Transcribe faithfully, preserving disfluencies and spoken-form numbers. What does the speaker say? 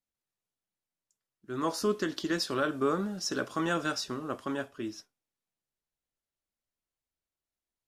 Le morceau tel qu'il est sur l'album, c'est la première version, la première prise.